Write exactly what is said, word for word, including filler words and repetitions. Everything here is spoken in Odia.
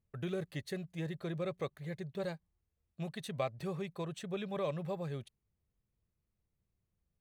ମଡ୍ୟୁଲାର କିଚେନ୍ ତିଆରି କରିବାର ପ୍ରକ୍ରିୟାଟି ଦ୍ୱାରା ମୁଁ କିଛି ବାଧ୍ୟ ହୋଇ କରୁଛି ବୋଲି ମୋର ଅନୁଭବ ହେଉଛି।